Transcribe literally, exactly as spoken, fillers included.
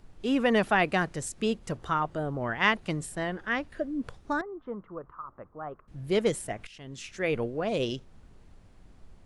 Even if I got to speak to Popham or Atkinson, I couldn't plunge into a topic like vivisection straight away.